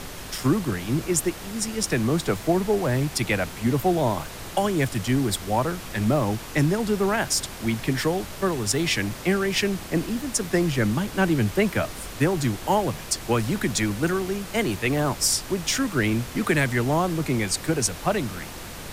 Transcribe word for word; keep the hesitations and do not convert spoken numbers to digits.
TruGreen is the easiest and most affordable way to get a beautiful lawn. All you have to do is water and mow, and they'll do the rest. Weed control, fertilization, aeration, and even some things you might not even think of. They'll do all of it, while you could do literally anything else. With TruGreen, you can have your lawn looking as good as a putting green.